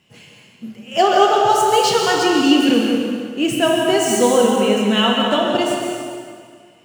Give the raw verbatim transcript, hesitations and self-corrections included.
Eu, eu não posso nem chamar de livro, isso é um tesouro mesmo, é algo tão precioso.